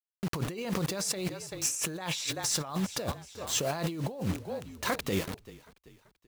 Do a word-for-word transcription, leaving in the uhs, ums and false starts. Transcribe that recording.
på d n punkt se slash svante så är det ju igång. Tack dig!